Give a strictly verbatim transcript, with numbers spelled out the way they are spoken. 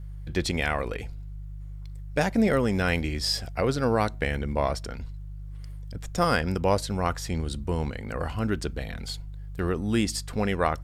Ditching Hourly. Back in the early nineties, I was in a rock band in Boston. At the time, the Boston rock scene was booming. There were hundreds of bands. There were at least twenty rock